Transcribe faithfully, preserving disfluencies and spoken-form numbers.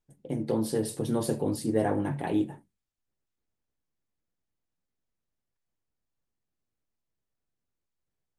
Entonces, pues no se considera una caída.